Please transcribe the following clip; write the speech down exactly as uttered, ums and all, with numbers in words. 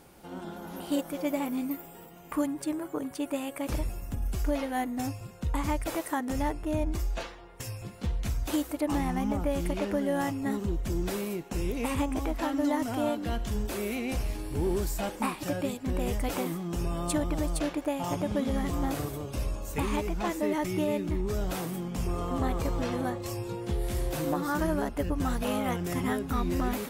හිතට දැනෙන පුංචිම පුංචි දෙයකට පුළුවන් නම් ඇහැකට කඳුලක් ගේන්න. හිතට මැවෙන දෙයකට පුළුවන් නම් ඇහැකට කඳුලක් ගේන්න. ඇහැට පේන දෙයකට චූටිම චූටි දෙයකට පුළුවන් නම් ඇහැට කඳුලක් ගේන්න. මට පුළුවන් මාව වදපු මගේ රත්තරන් අම්මාට